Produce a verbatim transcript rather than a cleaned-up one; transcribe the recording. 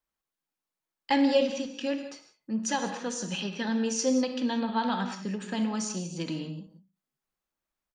Am yal tikkelt, nettaɣ-d taṣebḥit iɣmisen akken ad nḍall ɣef tlufa n wass yezrin.